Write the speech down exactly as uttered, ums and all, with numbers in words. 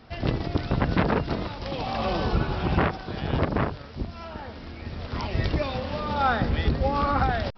Why? Why?